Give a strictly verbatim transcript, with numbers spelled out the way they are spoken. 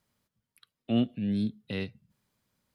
On y est.